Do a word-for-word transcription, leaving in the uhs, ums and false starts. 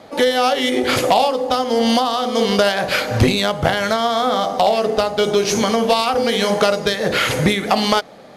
के आई औरतां नूं मान हुंदा है धियां भैणां औरतां ते दुश्मन वार नहीं करदे भी अम्मा